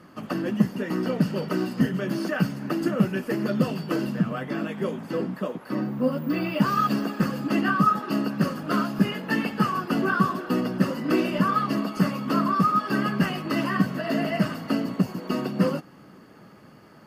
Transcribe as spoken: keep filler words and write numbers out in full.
And you say jumbo, scream and shout, turn and take a lumbo. Now I gotta go, so coke. Put me up, put me down, put my feet back on the ground. Put me up, take my heart and make me happy. Put